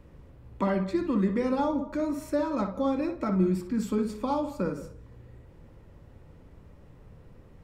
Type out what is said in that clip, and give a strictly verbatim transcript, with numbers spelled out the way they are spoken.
Partido Liberal cancela quarenta mil inscrições falsas